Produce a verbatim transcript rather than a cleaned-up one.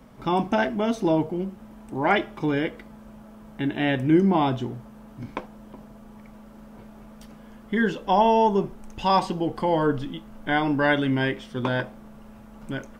Compact Bus Local, right click, and add new module. Here's all the possible cards Allen Bradley makes for that, that